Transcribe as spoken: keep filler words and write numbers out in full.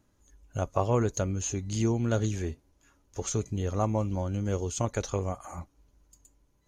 La parole est à Monsieur Guillaume Larrivé, pour soutenir l'amendement numéro cent quatre-vingt-un.